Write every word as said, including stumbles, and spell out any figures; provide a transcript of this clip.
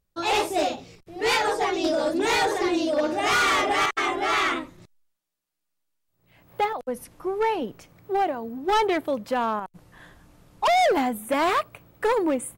S. Nuevos amigos, nuevos amigos. Ra, ra, ra. That was great. What a wonderful job. Hola, Zach. ¿Cómo estás?